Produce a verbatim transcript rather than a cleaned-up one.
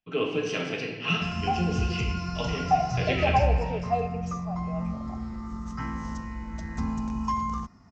跟我分享才见啊，有这种事情 ，OK， 才去看。而且还有就是还有一个提款要求。